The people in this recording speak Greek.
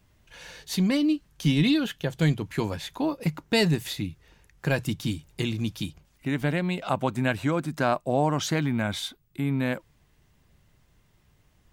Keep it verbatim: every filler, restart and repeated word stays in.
Σημαίνει κυρίως, και αυτό είναι το πιο βασικό, εκπαίδευση κρατική, ελληνική. Κύριε Φερέμη, από την αρχαιότητα ο όρος Έλληνας είναι